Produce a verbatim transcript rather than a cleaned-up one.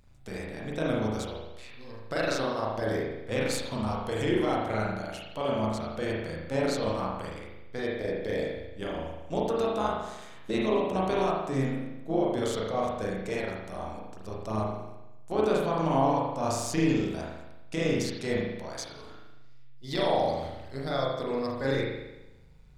tehdään. Mitä me voitaisiin oppia? Persona-peli. Persona-peli. Hyvä brändäys. Paljon maksaa P P. Persona-peli. P P P. Joo. Mutta tota, viikonloppuna pelattiin Kuopiossa kahteen kertaan, mutta tota, voitaisiin varmaan aloittaa sillä Case Kemppaisella. Joo. Yhden ottelun peli